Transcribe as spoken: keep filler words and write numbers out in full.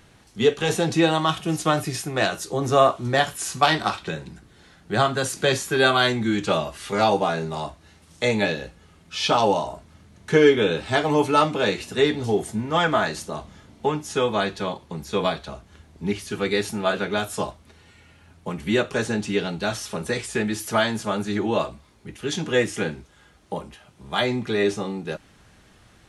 Wir präsentieren am achtundzwanzigsten März unser März Weinachteln. Wir haben das Beste der Weingüter: Frauwallner, Engel, Schauer, Kögel, Herrenhof Lambrecht, Rebenhof, Neumeister und so weiter und so weiter. Nicht zu vergessen Walter Glatzer. Und wir präsentieren das von sechzehn bis zweiundzwanzig Uhr mit frischen Brezeln und Weingläsern der